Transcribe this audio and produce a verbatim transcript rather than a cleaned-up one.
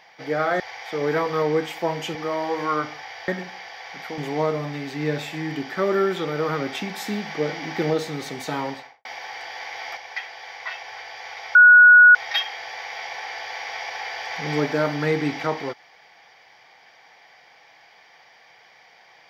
guide, so we don't know which function to go over, which one's what on these E S U decoders, and I don't have a cheat sheet, but you can listen to some sounds. Sounds like that may be coupler.